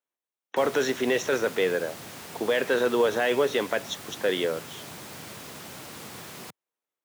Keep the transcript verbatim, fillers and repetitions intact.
Portes i finestres de pedra, cobertes a dues aigües i amb patis posteriors.